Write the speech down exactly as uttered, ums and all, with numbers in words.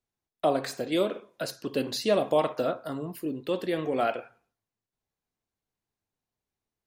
A l'exterior es potencia la porta amb un frontó triangular.